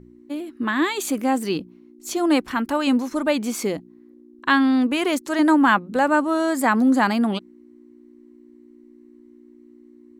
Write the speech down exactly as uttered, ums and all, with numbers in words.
मा एसे गाज्रि, सेवनाय फानथाव एम्बुफोर बायदिसो! आं बे रेस्टुरेन्टाव माब्लाबाबो जामुं जानाय नंला।